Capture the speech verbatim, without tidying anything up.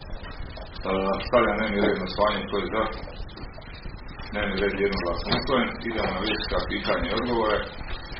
stavlja dnevni red na usvajanje, to je za dnevni red jednoglasno usvojen. Idemo na vječka pitanja i odgovore.